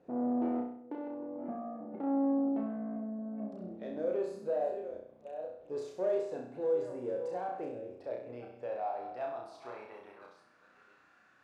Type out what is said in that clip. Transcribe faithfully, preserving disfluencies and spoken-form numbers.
And notice that this phrase employs the uh, tapping technique that I demonstrated